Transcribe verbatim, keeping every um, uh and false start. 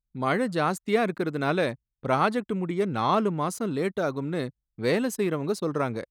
மழை ஜாஸ்தியா இருக்கறதுனால ப்ராஜெக்ட் முடிய நாலு மாசம் லேட் ஆகும்னு வேலை செய்றவங்க சொல்றாங்க.